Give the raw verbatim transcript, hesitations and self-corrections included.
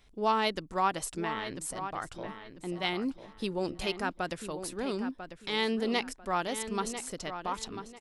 Why, the broadest man, the said broadest Bartle, man, and then Bartle. He won't and take up other folks' room, and the next broadest must sit at bottom.